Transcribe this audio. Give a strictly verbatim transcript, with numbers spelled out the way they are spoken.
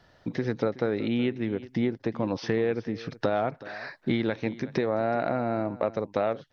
Que se trata de ir, divertirte, conocer, disfrutar y la gente te va a, a tratar